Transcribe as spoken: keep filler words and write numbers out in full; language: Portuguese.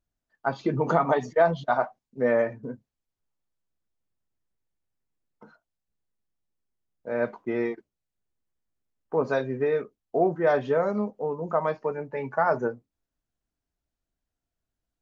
Acho que nunca mais viajar, né? É, porque, pô, você vai viver ou viajando ou nunca mais podendo ter em casa?